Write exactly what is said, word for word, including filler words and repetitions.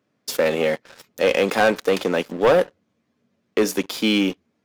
fan here, and, and kind of thinking like, what is the key